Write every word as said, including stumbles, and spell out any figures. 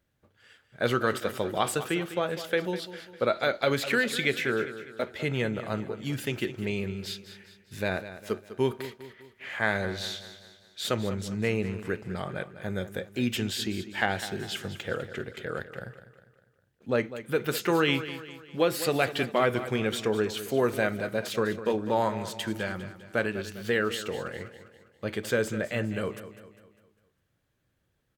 as regards to the philosophy of flyest fables, but I, I was curious to get your opinion on what you think it means that the book has someone's name written on it and that the agency passes from character to character. Like, that the story was selected by the Queen of Stories for them, that that story belongs to them, that it is their story. Like it says in the end note.